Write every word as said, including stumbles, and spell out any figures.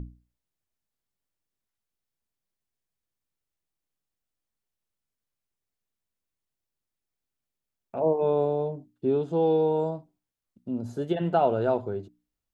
然后比如说，嗯，时间到了要回家，